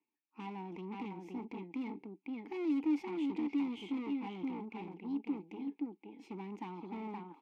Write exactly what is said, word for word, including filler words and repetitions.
花了零点四度电，看了一个小时的电视，花了零点一度电。洗完澡后，